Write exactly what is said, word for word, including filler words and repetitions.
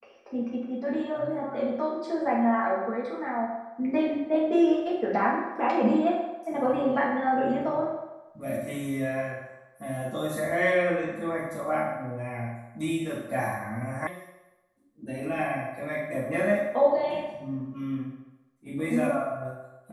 Thì thì thì tôi đi thôi, tại vì tôi cũng chưa rành là ở Huế chỗ nào nên nên đi ấy, kiểu đáng đáng để đi ấy, nên là có gì bạn ờ, gợi ý cho tôi. Vậy thì à, à, tôi sẽ lên kế hoạch cho bạn là đi được cả hai, đấy là kế hoạch đẹp nhất đấy. Ok. Ừ, ừ. Thì bây giờ được.